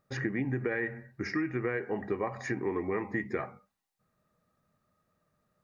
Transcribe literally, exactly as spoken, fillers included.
fleske wyn derby beslute wy om te wachtsjen oan in moanne tiid ta.